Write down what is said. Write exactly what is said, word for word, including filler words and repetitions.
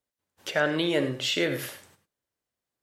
Kanintjiv